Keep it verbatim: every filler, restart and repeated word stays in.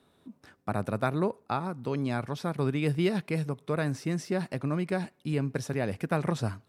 para tratarlo a doña Rosa Rodríguez Díaz, que es doctora en Ciencias Económicas y Empresariales. ¿Qué tal, Rosa?